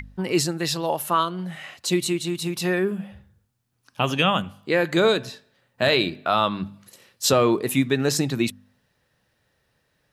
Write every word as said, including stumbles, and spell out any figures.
Isn't this a lot of fun? Two, two, two, two, two. How's it going? Yeah, good. Hey, um, so if you've been listening to these